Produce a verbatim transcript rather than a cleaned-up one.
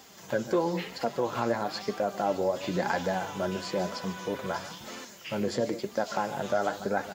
Tentu satu hal yang harus kita tahu bahwa tidak ada manusia yang sempurna. Manusia diciptakan antara laki-laki